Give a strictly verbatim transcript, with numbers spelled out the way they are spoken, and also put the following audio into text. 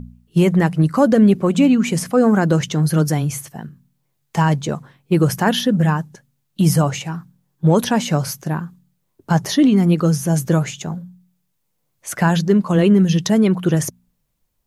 Jednak Nikodem nie podzielił się swoją radością z rodzeństwem. Tadzio, jego starszy brat i Zosia, młodsza siostra, patrzyli na niego z zazdrością. Z każdym kolejnym życzeniem, które